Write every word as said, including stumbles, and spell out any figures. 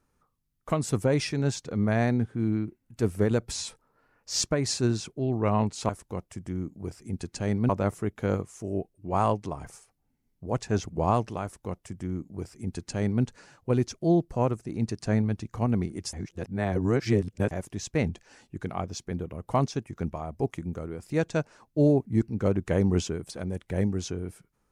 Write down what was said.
conservationist, a man who develops spaces all round. So I've got to do with entertainment. South Africa for wildlife. What has wildlife got to do with entertainment? Well, it's all part of the entertainment economy. It's that now you have to spend. You can either spend it on a concert, you can buy a book, you can go to a theatre, or you can go to game reserves, and that game reserve